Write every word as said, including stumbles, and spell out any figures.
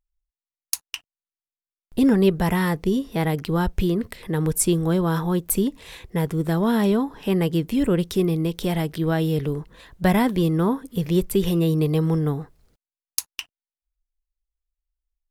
Ĩno nĩ mbarathi ya rangi wa pink na mũting'oe wa white, na thutha wayo hena gĩthiũrũrĩ kĩnene kĩa rangi wa yellow. Mbarathi ĩno ĩthiĩte ihenya inene mũno.